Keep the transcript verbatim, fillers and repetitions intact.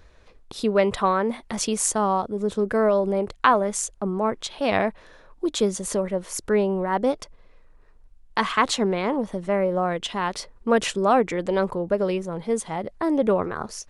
he went on as he saw the little girl named Alice, a March hare, which is a sort of spring rabbit, a hatcher man with a very large hat, much larger than Uncle Wiggily's on his head, and a dormouse.